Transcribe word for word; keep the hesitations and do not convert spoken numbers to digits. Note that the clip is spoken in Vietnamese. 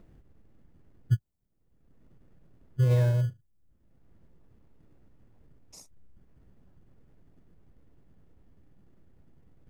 Nghe